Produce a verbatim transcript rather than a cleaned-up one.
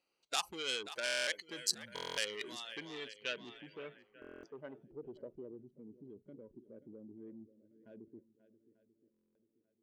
Staffel, Directed Play. Ich bin mir jetzt gerade nicht sicher. Das ist wahrscheinlich die dritte Staffel, aber nicht mehr nicht sicher. Es könnte auch die zweite sein, deswegen halte ich es.